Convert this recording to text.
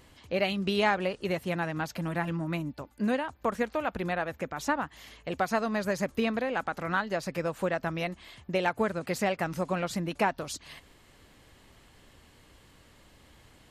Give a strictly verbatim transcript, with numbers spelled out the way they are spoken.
era inviable y decían además que no era el momento. No era, por cierto, la primera vez que pasaba. El pasado mes de septiembre la patronal ya se quedó fuera también del acuerdo que se alcanzó con los sindicatos.